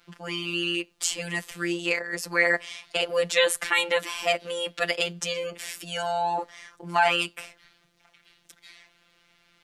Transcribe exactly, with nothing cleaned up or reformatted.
probably two to three years where it would just kind of hit me, but it didn't feel like